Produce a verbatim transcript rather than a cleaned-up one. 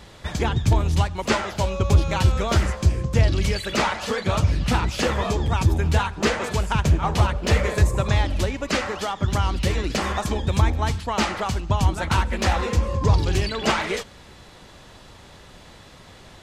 Got puns like my brothers from the bush got guns. Deadly as a Glock trigger. Cop shiver, more props than Doc Rivers. When hot, I rock niggas. It's the mad flavor kicker, dropping rhymes daily. I smoke the mic like Tron, dropping bombs like Akinelli. Rougher than a riot.